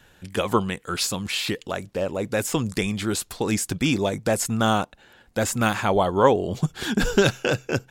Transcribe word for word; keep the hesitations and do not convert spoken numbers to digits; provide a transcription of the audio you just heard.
government or some shit like that. Like, that's some dangerous place to be. Like, that's not, that's not how I roll.